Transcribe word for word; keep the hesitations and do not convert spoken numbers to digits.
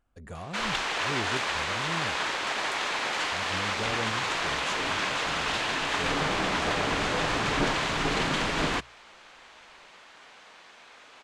A god? Who is it? I don't know. I've no doubt on this station.